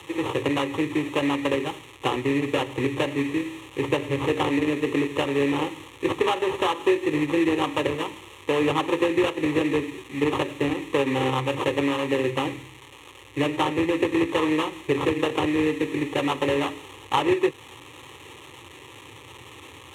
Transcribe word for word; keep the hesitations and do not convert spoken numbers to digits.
ठीक है, सेकंड बार फिर क्लिक करना पड़ेगा, कांटिन्यू पे आप क्लिक कर दीजिए, इसका फिर से कांटिन्यू पे क्लिक कर देना है। इसके बाद इसको आपको एक रीजन देना पड़ेगा, तो यहाँ पर कोई भी आप रीजन दे, दे सकते हैं। तो मैं यहाँ पर सेकंड वाला दे देता हूँ। जब कांटिन्यू पे क्लिक करूँगा फिर से एक बार कांटिन्यू पे क्लिक करना पड़ेगा। आगे